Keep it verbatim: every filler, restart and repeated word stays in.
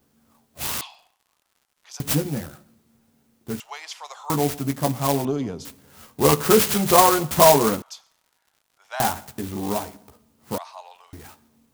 Wow. Because I've been there. There's ways for the hurdles to become hallelujahs. Well, Christians are intolerant. That is ripe.